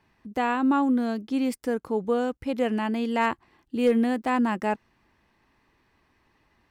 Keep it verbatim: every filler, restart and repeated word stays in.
दा मावनो गिरिस्थोरखौबो फेदेरनानै ला, लिरनो दानागार।